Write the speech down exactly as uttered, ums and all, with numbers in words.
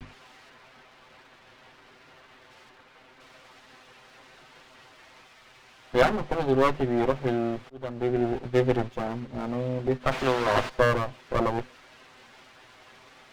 يا عم كله دلوقتي بيروح الفود اند بيفرج، يعني يعني بيفتح له عصارة ولا بص.